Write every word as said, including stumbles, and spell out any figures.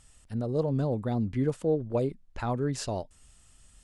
and the little mill ground beautiful white powdery salt.